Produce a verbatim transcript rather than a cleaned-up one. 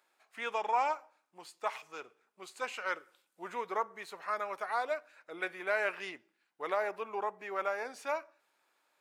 في ضراء مستحضر مستشعر وجود ربي سبحانه وتعالى الذي لا يغيب ولا يضل ربي ولا ينسى.